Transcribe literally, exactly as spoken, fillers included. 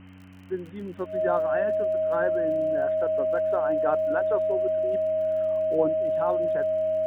bin siebenundvierzig Jahre alt und betreibe in der Stadt Bad Sachsa einen Garten-Landschaftsbaubetrieb und ich habe mich als